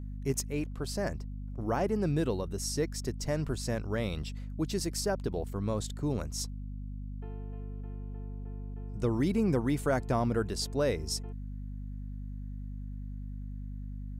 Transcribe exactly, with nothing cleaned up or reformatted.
It's eight percent, right in the middle of the six to ten percent range, which is acceptable for most coolants. The reading the refractometer displays